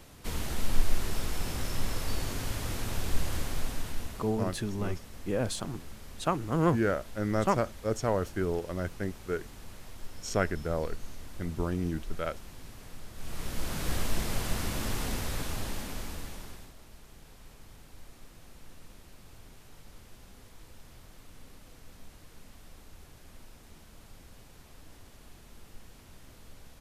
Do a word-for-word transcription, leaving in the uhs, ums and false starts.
Go into like yeah, something, something. I don't know. Yeah, and that's something. how that's how I feel, and I think that psychedelics can bring you to that.